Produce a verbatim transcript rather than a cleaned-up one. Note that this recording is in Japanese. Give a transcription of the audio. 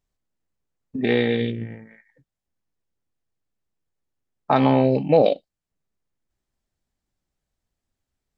で、あの、も